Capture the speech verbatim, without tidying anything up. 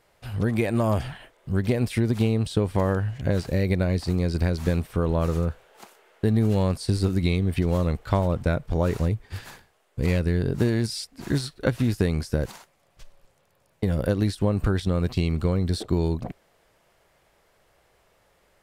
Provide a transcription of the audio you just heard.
we're getting off. We're getting through the game so far, as agonizing as it has been for a lot of the the nuances of the game, if you want to call it that politely. But yeah, there there's there's a few things that, you know, at least one person on the team going to school,